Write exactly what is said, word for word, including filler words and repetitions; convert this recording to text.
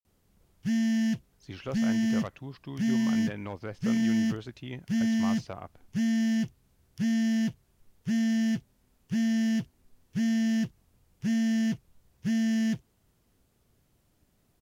Sie schloss ein Literaturstudium an der Northwestern University als Master ab.